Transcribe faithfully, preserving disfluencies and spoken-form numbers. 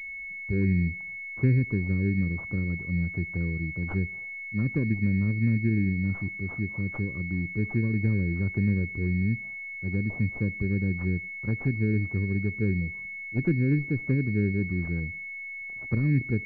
pojí. Koho to zaujíma rozprávať o nejakej teórii. Takže na to, aby sme navnadili našich poslucháčov, aby počúvali ďalej za tie nové pojmy, tak ja by som chcel povedať, že prečo je dôležité hovoriť o pojmoch. Je to dôležité z toho dôvodu, že správny